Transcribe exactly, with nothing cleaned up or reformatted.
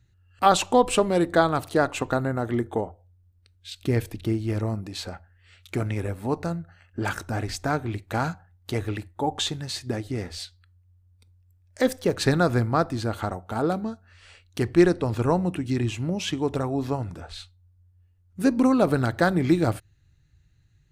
«Ας κόψω μερικά να φτιάξω κανένα γλυκό», σκέφτηκε η γερόντισσα και ονειρευόταν λαχταριστά γλυκά και γλυκόξινες συνταγές. Έφτιαξε ένα δεμάτι ζαχαροκάλαμα και πήρε τον δρόμο του γυρισμού σιγοτραγουδώντας. Δεν πρόλαβε να κάνει λίγα